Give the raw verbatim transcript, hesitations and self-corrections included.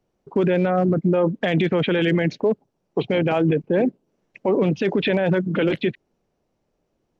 खुद है ना मतलब एंटी सोशल एलिमेंट्स को उसमें डाल देते हैं और उनसे कुछ है ना ऐसा गलत चीज